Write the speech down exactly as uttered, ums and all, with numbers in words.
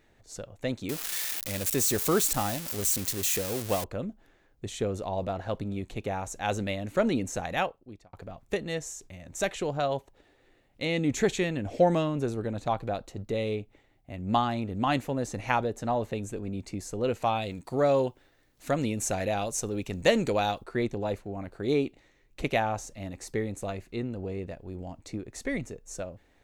So thank you. And if this is your first time listening to the show, welcome. This show is all about helping you kick ass as a man from the inside out. We talk about fitness and sexual health and nutrition and hormones, as we're going to talk about today, and mind and mindfulness and habits and all the things that we need to solidify and grow from the inside out so that we can then go out, create the life we want to create, kick ass, and experience life in the way that we want to experience it. So